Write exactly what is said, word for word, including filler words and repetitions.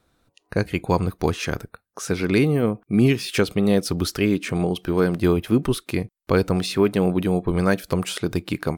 как рекламных площадок. К сожалению, мир сейчас меняется быстрее, чем мы успеваем делать выпуски, поэтому сегодня мы будем упоминать в том числе такие компании,